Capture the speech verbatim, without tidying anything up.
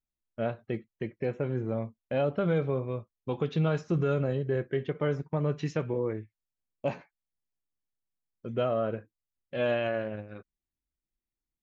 É, tem, que- tem que ter essa visão. É, eu também vou, vou, vou continuar estudando aí, de repente aparece com uma notícia boa aí. Da hora. É,